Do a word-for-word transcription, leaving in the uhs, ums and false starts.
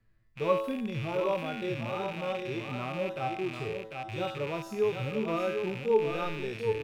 Dolphin નિહાળવા માટે માર્ગમાં એક નાનો ટાપુ છે જ્યાં પ્રવાસીઓ ઘણીવાર ટૂંકો વિરામ લે છે.